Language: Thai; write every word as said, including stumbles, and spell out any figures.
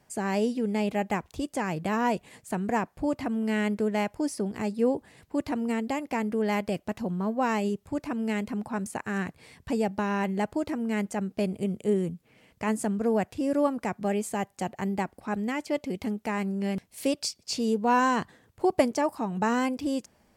ไซส์อยู่ในระดับที่จ่ายได้สำหรับผู้ทำงานดูแลผู้สูงอายุผู้ทำงานด้านการดูแลเด็กปฐมวัยผู้ทำงานทำความสะอาดพยาบาลและผู้ทำงานจำเป็นอื่นๆการสำรวจที่ร่วมกับบริษัทจัดอันดับความน่าเชื่อถือทางการเงิน Fitch ชี้ว่าผู้เป็นเจ้าของบ้านที่